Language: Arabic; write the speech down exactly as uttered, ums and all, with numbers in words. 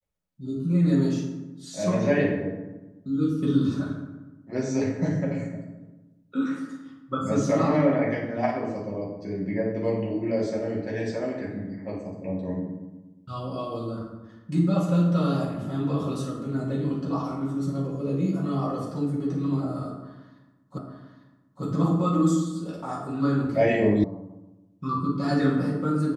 الاتنين يا باشا. انا الصبح زيك. بالليل في ال... بس بس بس عموما بصراحة انا كانت من احلى الفترات بجد، برضو اولى ثانوي وتانية ثانوي كانت من احلى الفترات عموما. اه اه والله. جيت بقى في تالتة يعني فاهم بقى خلاص ربنا هداني قلت لا حرام الفلوس اللي انا باخدها دي انا عرفتهم في البيت ان انا كنت باخد بقى دروس ع- اونلاين وكده. ايوه بالظبط. كنت عادي لما بحب انزل